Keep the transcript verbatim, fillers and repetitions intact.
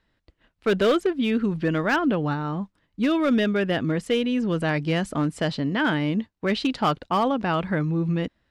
For those of you who've been around a while, you'll remember that Mercedes was our guest on session nine, where she talked all about her movement